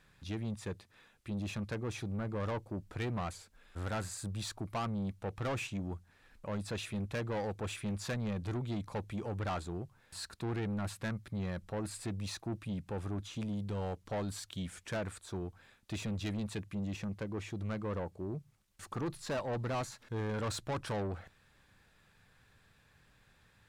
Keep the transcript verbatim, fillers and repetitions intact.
dziewięćset pięćdziesiątego siódmego roku prymas wraz z biskupami poprosił Ojca Świętego o poświęcenie drugiej kopii obrazu, z którym następnie polscy biskupi powrócili do Polski w czerwcu tysiąc dziewięćset pięćdziesiątego siódmego roku. Wkrótce obraz rozpoczął